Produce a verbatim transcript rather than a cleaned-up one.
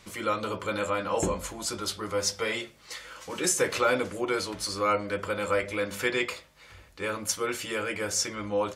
Viele andere Brennereien auch am Fuße des River Spey und ist der kleine Bruder sozusagen der Brennerei Glenfiddich, deren zwölfjähriger Single Malt